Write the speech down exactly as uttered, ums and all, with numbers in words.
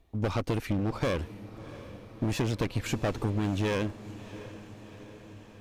bohater filmu Her. Myślę, że takich przypadków będzie